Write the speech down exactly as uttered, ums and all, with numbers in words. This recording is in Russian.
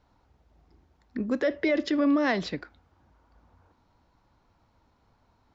гутоперчивый мальчик